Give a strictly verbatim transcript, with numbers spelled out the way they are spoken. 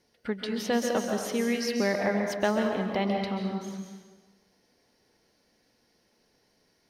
Producers of the series were Aaron Spelling and Danny Thomas.